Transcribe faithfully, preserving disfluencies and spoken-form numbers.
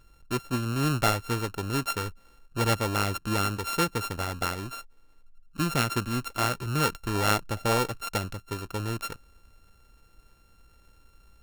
If we mean by physical nature whatever lies beyond the surface of our bodies, these attributes are inert throughout the whole extent of physical nature.